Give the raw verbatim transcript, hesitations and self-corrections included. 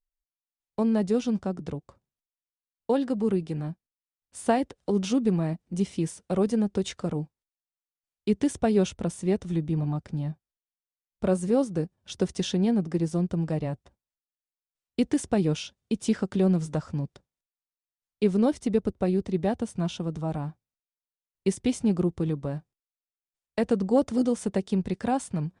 Он надежен как друг. Ольга Бурыгина. Сайт лджубимая дефис родина точка ру. И ты споешь про свет в любимом окне. Про звезды, что в тишине над горизонтом горят. И ты споешь, и тихо клены вздохнут. И вновь тебе подпоют ребята с нашего двора. Из песни группы Любэ. Этот год выдался таким прекрасным,